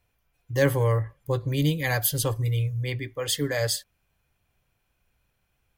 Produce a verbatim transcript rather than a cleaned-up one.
Therefore, both meaning and absence of meaning may be perceived as